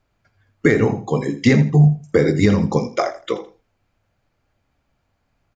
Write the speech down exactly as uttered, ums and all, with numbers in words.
Pero con el tiempo perdieron contacto.